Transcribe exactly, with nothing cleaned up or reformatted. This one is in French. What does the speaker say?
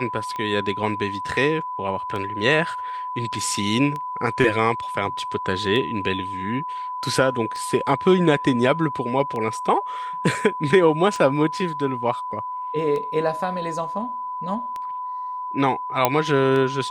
parce qu'il y a des grandes baies vitrées pour avoir plein de lumière, une piscine, un terrain pour faire un petit potager, une belle vue, tout ça. Donc c'est un peu inatteignable pour moi pour l'instant, mais au moins ça me motive de le voir, quoi. Et, et la femme et les enfants? Non? Non, alors moi je, je